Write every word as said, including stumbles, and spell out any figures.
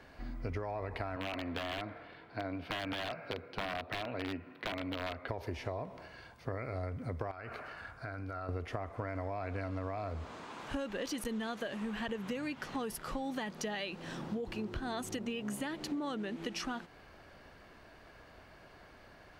The driver came running down and found out that uh, apparently he'd gone into a coffee shop for a, a break, and uh, the truck ran away down the road. Herbert is another who had a very close call that day, walking past at the exact moment the truck...